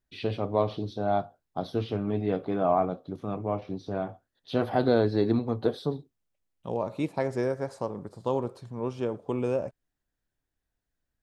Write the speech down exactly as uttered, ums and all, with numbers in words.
الشاشة أربعة وعشرين ساعة على السوشيال ميديا كده أو على التليفون أربعة وعشرين ساعة. شايف حاجة زي دي ممكن تحصل؟ هو اكيد حاجه زي ده تحصل بتطور التكنولوجيا وكل ده.